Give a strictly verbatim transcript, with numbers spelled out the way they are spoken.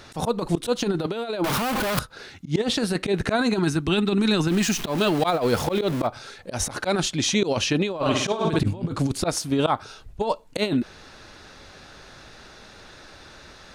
לפחות בקבוצות שנדבר עליהם אחר כך, יש איזה קייד קנינגהאם, איזה ברנדון מילר, זה מישהו שאתה אומר, וואלה, הוא יכול להיות השחקן השלישי או השני או הראשון בטבעו בקבוצה סבירה. פה אין.